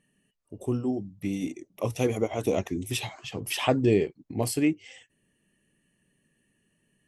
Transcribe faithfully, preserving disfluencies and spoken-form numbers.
وكله بي... اكتر حاجه بيحبها في حياته الاكل. مفيش ح- مفيش حد مصري